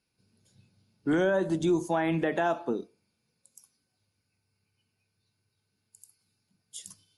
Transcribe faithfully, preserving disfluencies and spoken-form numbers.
Where did you find that apple?